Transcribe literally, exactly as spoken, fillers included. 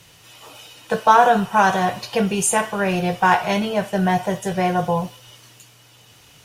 The bottom product can be separated by any of the methods available.